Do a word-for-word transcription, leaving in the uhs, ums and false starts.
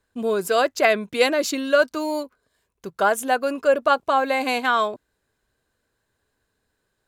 म्हजो चॅम्पियन आशिल्लो तूं! तुकाच लागून करपाक पावलें हें हांव.